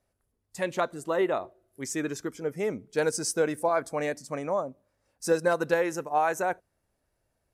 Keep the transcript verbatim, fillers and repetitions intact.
Ten chapters later, we see the description of him. Genesis thirty-five, twenty-eight to twenty-nine. It says, now the days of Isaac